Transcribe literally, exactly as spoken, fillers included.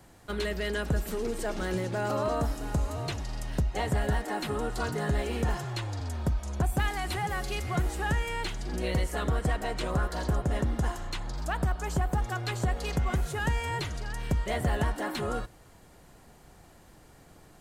I'm living off the fruits of my labor. Oh, there's a lot of fruit from your labor. But silence will I keep on trying. Yeah, there's so much I bet you walk out November. Fuck a pressure, fuck a pressure, keep on trying. There's a lot of fruit.